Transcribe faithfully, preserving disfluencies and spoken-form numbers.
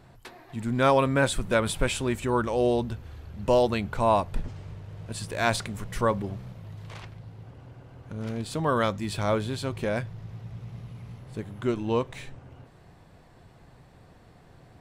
You do not want to mess with them, especially if you're an old, balding cop. That's just asking for trouble. Uh, somewhere around these houses, okay. Let's take a good look.